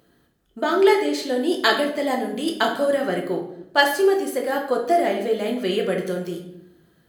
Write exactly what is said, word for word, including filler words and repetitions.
బంగ్లాదేశ్లోని అగర్తలా నుండి అఖౌరా వరకు పశ్చిమ దిశగా కొత్త రైల్వే లైన్ వేయబడుతోంది.